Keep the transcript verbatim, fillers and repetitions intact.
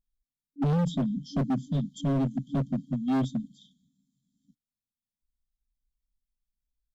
Water should be fed to all of the people who use it.